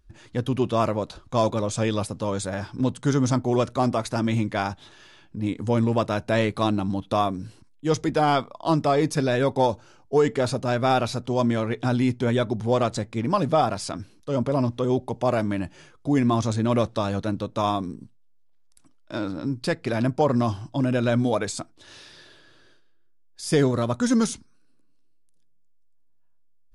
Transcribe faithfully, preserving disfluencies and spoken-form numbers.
ja tutut arvot kaukalossa illasta toiseen, mutta kysymyshän kuuluu, että kantaako tämä mihinkään, niin voin luvata, että ei kanna, mutta jos pitää antaa itselleen joko oikeassa tai väärässä tuomio liittyen Jakub Voracekiin, niin mä olin väärässä. Toi on pelannut toi ukko paremmin kuin mä osasin odottaa, joten tota, tsekkiläinen porno on edelleen muodissa. Seuraava kysymys.